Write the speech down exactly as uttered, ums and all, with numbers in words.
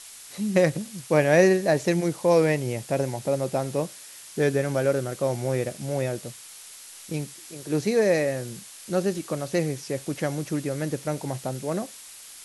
Bueno, él al ser muy joven y estar demostrando tanto, debe tener un valor de mercado muy, gra- muy alto. In- inclusive, no sé si conoces, se escucha mucho últimamente Franco Mastantuono.